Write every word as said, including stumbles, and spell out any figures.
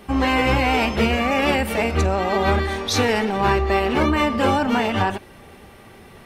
de fecior și nu ai pe lume dorme la